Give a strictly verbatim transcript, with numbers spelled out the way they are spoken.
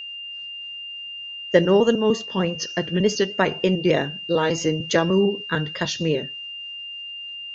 The northernmost point administered by India lies in Jammu and Kashmir.